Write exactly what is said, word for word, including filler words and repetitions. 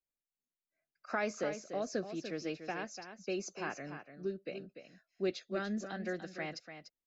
Crisis also features a fast bass pattern looping, which runs under the frantic.